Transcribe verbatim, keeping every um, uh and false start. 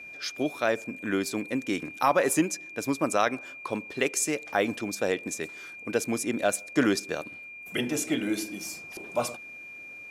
spruchreifen Lösung entgegen. Aber es sind, das muss man sagen, komplexe Eigentumsverhältnisse. Und das muss eben erst gelöst werden. Wenn das gelöst ist, was